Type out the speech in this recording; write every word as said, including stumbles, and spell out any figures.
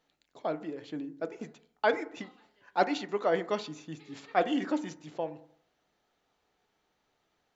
quite a bit actually. I think he, I think he, I think she broke up with him cause she's he's def I think it's cause he's deformed.